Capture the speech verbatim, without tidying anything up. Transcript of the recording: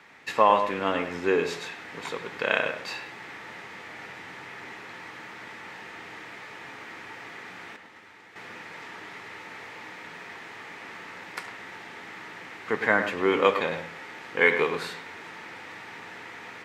These files do not exist. What's up with that? Preparing to root. Okay, there it goes.